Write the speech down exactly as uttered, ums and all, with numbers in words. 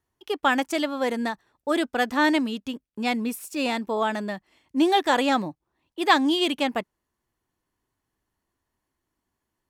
എനിക്ക് പണച്ചെലവ് വരുന്ന ഒരു പ്രധാന മീറ്റിംഗ് ഞാൻ മിസ് ചെയ്യാൻ പോവാണെന്ന് നിങ്ങൾക്കറിയാമോ? ഇത് അംഗീകരിക്കാൻ പ